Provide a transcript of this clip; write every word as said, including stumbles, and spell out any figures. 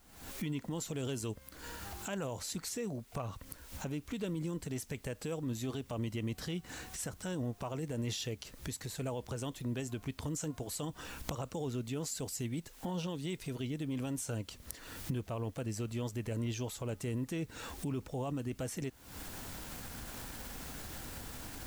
uniquement sur les réseaux. Alors, succès ou pas ? Avec plus d'un million de téléspectateurs mesurés par Médiamétrie, certains ont parlé d'un échec, puisque cela représente une baisse de plus de trente-cinq pour cent par rapport aux audiences sur C huit en janvier et février deux mille vingt-cinq. Ne parlons pas des audiences des derniers jours sur la T N T, où le programme a dépassé les